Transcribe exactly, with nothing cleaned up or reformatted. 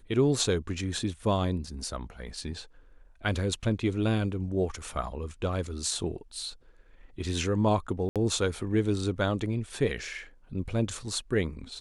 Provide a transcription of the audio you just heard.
It also produces vines in some places, and has plenty of land and waterfowl of divers sorts. It is remarkable also for rivers abounding in fish, and plentiful springs.